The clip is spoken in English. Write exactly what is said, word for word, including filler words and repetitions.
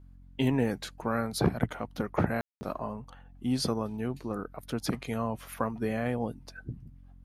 In it, Grant's helicopter crashed on Isla Nublar after taking off from the island.